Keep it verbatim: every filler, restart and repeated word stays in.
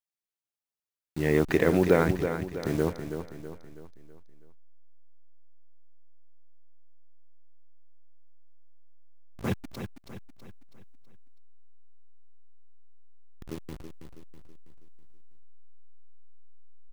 E aí eu queria mudar, entendeu? Entendeu? Entendeu? Entendeu?